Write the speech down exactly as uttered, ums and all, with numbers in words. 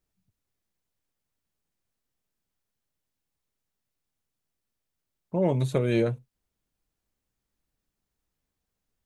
Oh, no sabía.